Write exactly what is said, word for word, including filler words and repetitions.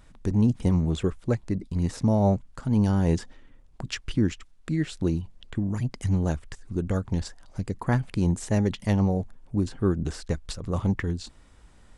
Beneath him was reflected in his small, cunning eyes, which pierced fiercely to right and left through the darkness like a crafty and savage animal who has heard the steps of the hunters.